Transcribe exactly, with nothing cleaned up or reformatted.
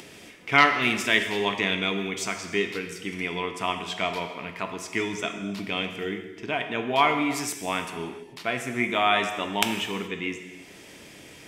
Currently in stage four lockdown in Melbourne, which sucks a bit, but it's given me a lot of time to scrub off on a couple of skills that we'll be going through today. Now, why do we use the spline tool? Basically, guys, the long and short of it is